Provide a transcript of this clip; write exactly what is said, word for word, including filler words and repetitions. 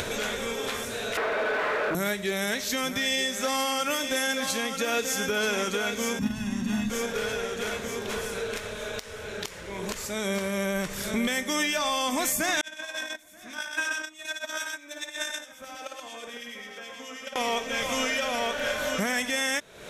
اگه شدی زار و دل شکسته بگو بگو یا حسین من یه بنده فراری بگو یا بگو یا اگه